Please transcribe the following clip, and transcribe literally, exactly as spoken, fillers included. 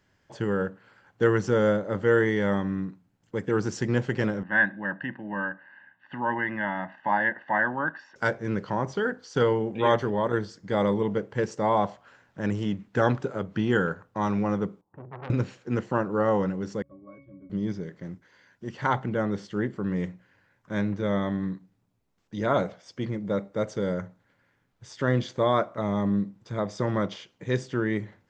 to her, there was a, a very um, like there was a significant event where people were throwing uh, fire fireworks at, in the concert. So Yeah. Roger Waters got a little bit pissed off, and he dumped a beer on one of the in the in the front row, and it was like a legend of music, and it happened down the street from me, and um, yeah, speaking of that, that's a strange thought um, to have so much history